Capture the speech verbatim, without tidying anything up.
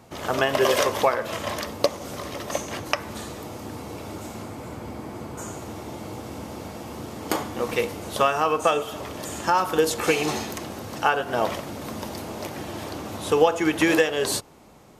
amended if required. Okay, so I have about half of this cream added now. So what you would do then is